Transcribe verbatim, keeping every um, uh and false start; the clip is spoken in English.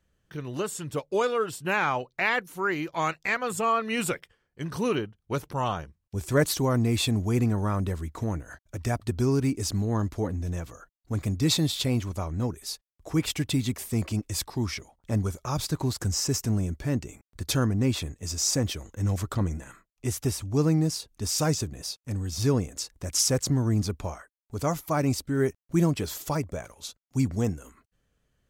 can listen to Oilers Now ad-free on Amazon Music, included with Prime. With threats to our nation waiting around every corner, adaptability is more important than ever. When conditions change without notice, quick strategic thinking is crucial. And with obstacles consistently impending, determination is essential in overcoming them. It's this willingness, decisiveness, and resilience that sets Marines apart. With our fighting spirit, we don't just fight battles, we win them.